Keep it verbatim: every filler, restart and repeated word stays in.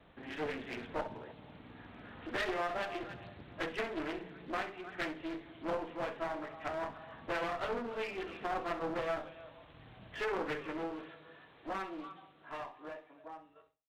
and doing things properly. So there you are, that is a genuine nineteen twenty Rolls-Royce armoured car. There are only, as far as I'm aware, two originals, one half wreck and one